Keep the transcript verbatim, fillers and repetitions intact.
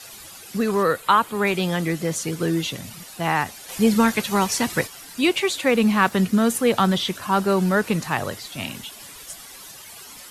we were operating under this illusion that these markets were all separate. Futures trading happened mostly on the Chicago Mercantile Exchange.